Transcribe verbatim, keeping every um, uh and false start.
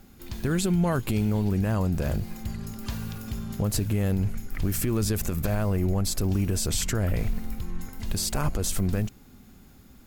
There is a marking only now and then. Once again, we feel as if the valley wants to lead us astray, to stop us from venturing.